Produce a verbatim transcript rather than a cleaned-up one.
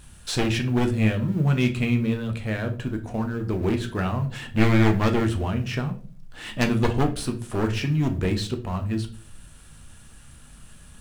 Conversation with him when he came in a cab to the corner of the waste ground near your mother's wine shop, and of the hopes of fortune you based upon his